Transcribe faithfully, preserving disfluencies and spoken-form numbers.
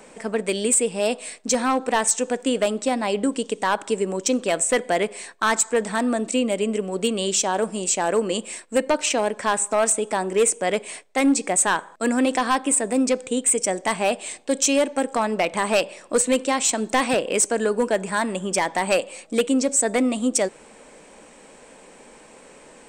खबर दिल्ली से है, जहां उपराष्ट्रपति वेंकैया नायडू की किताब के विमोचन के अवसर पर आज प्रधानमंत्री नरेंद्र मोदी ने इशारों ही इशारों में विपक्ष और खासतौर से कांग्रेस पर तंज कसा। उन्होंने कहा कि सदन जब ठीक से चलता है तो चेयर पर कौन बैठा है, उसमें क्या क्षमता है, इस पर लोगों का ध्यान नहीं जाता है, लेकिन जब सदन नहीं चलता